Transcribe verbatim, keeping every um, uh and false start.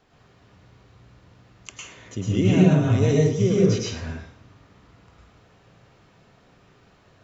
Тебе, моя девочка.